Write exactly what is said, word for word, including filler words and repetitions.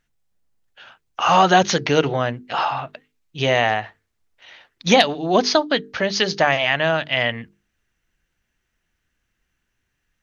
Oh, that's a good one. Oh, yeah. Yeah, what's up with Princess Diana and